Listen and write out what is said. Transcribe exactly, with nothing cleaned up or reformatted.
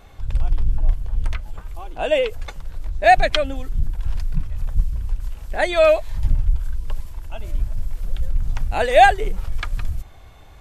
Allez, hé Pechanoul. Aïe. Allez, allez.